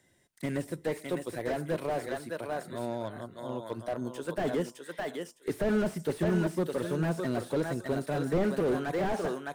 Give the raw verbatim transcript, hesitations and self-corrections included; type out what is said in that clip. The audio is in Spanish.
En este texto, en este pues a grandes texto, rasgos, grandes y rasgos no, no, no, no contar no, muchos, no, detalles, muchos detalles, está en una situación un grupo de personas en las cuales se encuentran dentro de una casa,